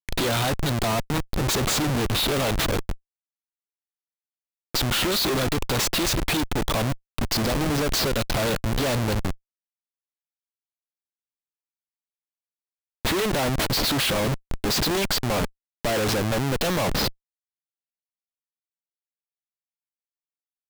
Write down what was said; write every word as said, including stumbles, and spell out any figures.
Die erhaltenen Daten sind flexibel durch ihre Reihenfolge. Zum Schluss übergibt das T C P-Programm die zusammengesetzte Datei an die Anwendung. Vielen Dank fürs Zuschauen, bis zum nächsten Mal bei der Sendung mit der Maus.